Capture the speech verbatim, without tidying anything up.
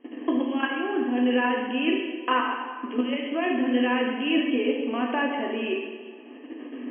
हुमायूँ धनराजगीर आ धुरेश्वर धनराजगीर के माता छलीह।